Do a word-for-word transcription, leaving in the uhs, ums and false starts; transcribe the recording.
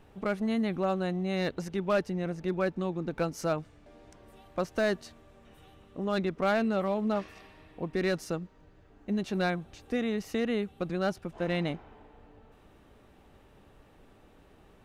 Упражнение главное не сгибать и не разгибать ногу до конца. Поставить ноги правильно, ровно, упереться. И начинаем. четыре серии по двенадцать повторений.